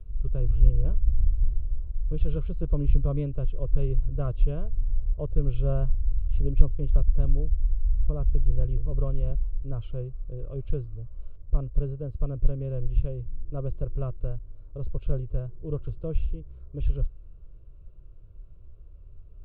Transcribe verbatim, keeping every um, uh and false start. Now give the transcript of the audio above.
tutaj w Żninie. Myślę, że wszyscy powinniśmy pamiętać o tej dacie, o tym, że siedemdziesiąt pięć lat temu Polacy ginęli w obronie naszej ojczyzny. Pan prezydent z panem premierem dzisiaj na Westerplatte rozpoczęli te uroczystości. Myślę, że